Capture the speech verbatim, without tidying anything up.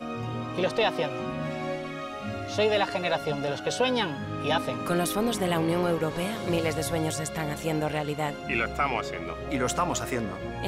Y lo estoy haciendo. Soy de la generación de los que sueñan y hacen. Con los fondos de la Unión Europea, miles de sueños se están haciendo realidad. Y lo estamos haciendo. Y lo estamos haciendo.